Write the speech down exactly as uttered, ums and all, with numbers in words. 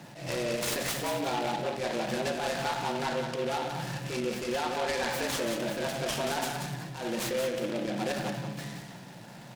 eh, se exponga la propia relación de pareja a una ruptura inducida por el acceso de terceras personas al deseo de tu propia pareja.